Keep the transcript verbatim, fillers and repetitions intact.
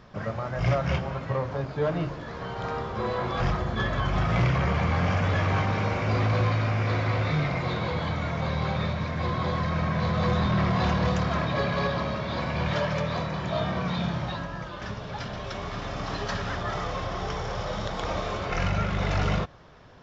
Sta maneggando un professionista.